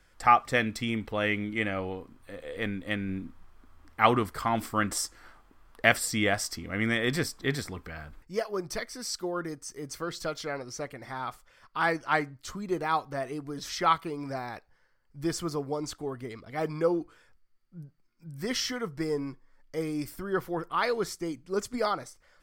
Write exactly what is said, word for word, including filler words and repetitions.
top ten team playing, you know, in in out of conference F C S team. I mean, it just it just looked bad. Yeah, when Texas scored its its first touchdown of the second half, I I tweeted out that it was shocking that this was a one score game. Like, I know this should have been a three or four. Iowa State, let's be honest,